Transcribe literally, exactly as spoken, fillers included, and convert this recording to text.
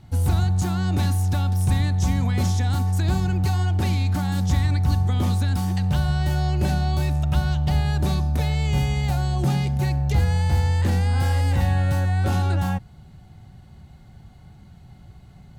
Such a messed up situation. Soon I'm gonna be cryogenically frozen, and I don't know if I'll ever be awake again. I never thought I'd